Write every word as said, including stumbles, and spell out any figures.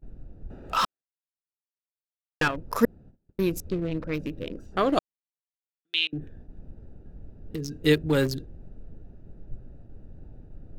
know, he's doing crazy things. I would. I mean, is it was